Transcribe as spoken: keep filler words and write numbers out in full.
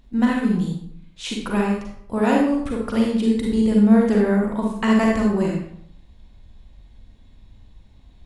"Marry me," she cried, "or I will proclaim you to be the murderer of Agatha Webb."